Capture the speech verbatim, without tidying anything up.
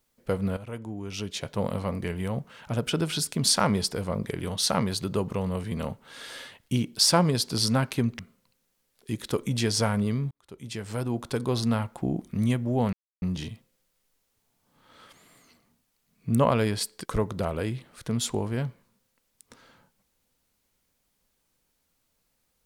pewne reguły życia tą Ewangelią, ale przede wszystkim sam jest Ewangelią, sam jest dobrą nowiną i sam jest znakiem i kto idzie za nim, kto idzie według tego znaku, nie błądzi. No ale jest krok dalej w tym słowie.